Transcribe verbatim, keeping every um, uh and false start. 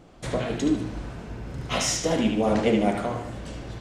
But I do. I study while I'm in my car.